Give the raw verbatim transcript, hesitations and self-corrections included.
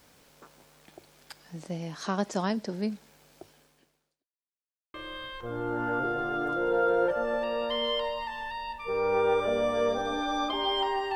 אז אחר הצהריים טובים.